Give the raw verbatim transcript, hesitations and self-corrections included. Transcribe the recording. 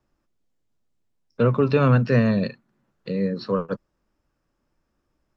Creo que últimamente, eh, sobre